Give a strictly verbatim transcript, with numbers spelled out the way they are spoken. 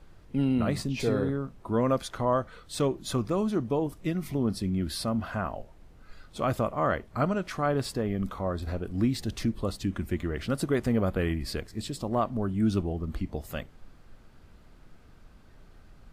Mm, nice interior, sure. grown-up's car. So, so those are both influencing you somehow. So I thought, all right, I'm going to try to stay in cars that have at least a two plus two configuration. That's the great thing about that eighty-six. It's just a lot more usable than people think.